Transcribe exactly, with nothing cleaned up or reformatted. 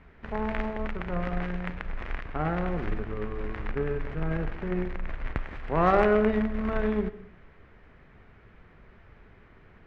thought I, how little did I think, while in my